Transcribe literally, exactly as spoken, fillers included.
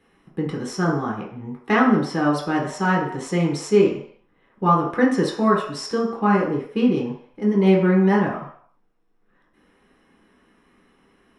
up into the sunlight and found themselves by the side of the same sea, while the prince's horse was still quietly feeding in the neighboring meadow.